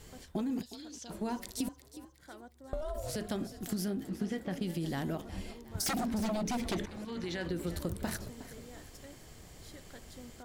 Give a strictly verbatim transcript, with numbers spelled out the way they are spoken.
On aimerait savoir qui vous êtes, en, vous, en, vous êtes arrivé là. Alors, si vous pouvez nous dire quelque chose déjà de votre parcours.